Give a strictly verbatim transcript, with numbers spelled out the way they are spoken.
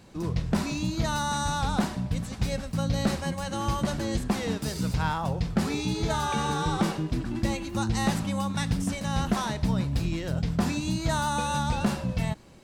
We are, it's a given for living with all the misgivings of how we are. Thank you for asking, well, Max in a high point here. We are.